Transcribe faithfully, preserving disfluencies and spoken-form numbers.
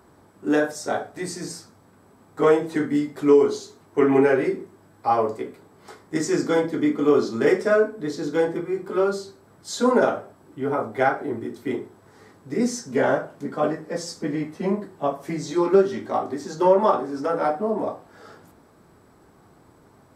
left side. This is going to be closed, pulmonary aortic. This is going to be closed later. This is going to be closed sooner. You have gap in between. This gap, we call it a splitting of physiological. This is normal. This is not abnormal.